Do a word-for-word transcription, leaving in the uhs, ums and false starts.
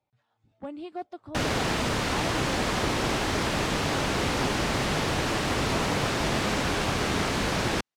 When he got the call...